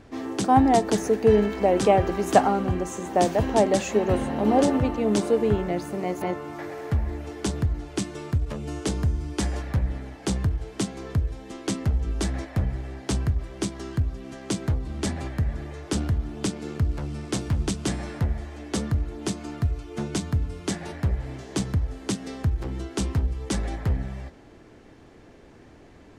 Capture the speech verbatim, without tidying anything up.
Kamera arkası görüntüler geldi. Biz de anında sizlerle paylaşıyoruz. Umarım videomuzu beğenirsiniz.